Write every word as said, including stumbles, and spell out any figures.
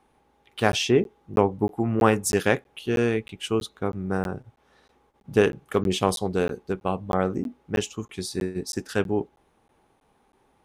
caché, donc beaucoup moins direct que quelque chose comme euh, de, comme les chansons de, de Bob Marley, mais je trouve que c'est c'est très beau.